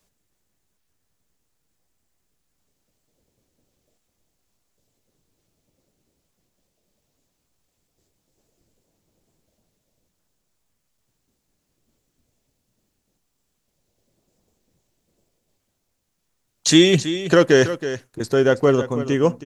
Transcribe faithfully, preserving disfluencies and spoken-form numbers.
Sí, creo que, creo que estoy de acuerdo contigo.